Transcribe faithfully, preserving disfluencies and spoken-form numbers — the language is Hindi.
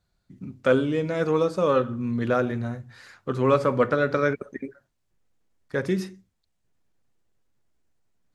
तल लेना है थोड़ा सा और मिला लेना है। और थोड़ा सा बटर अटर अगर देना। क्या चीज़?